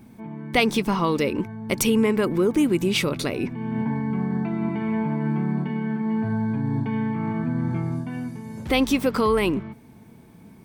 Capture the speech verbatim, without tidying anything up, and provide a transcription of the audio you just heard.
Thank you for holding. A team member will be with you shortly. Thank you for calling.